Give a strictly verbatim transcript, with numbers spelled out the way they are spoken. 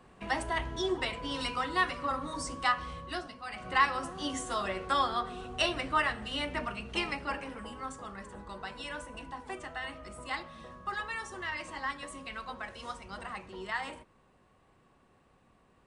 Va a estar imperdible con la mejor música, los mejores tragos y sobre todo el mejor ambiente, porque qué mejor que reunirnos con nuestros compañeros en esta fecha tan especial, por lo menos una vez al año si es que no compartimos en otras actividades.